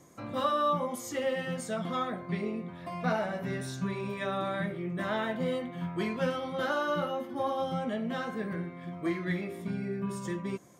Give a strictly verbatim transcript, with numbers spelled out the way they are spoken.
Pulse is a heartbeat, by this we are united. We will love one another, we refuse to be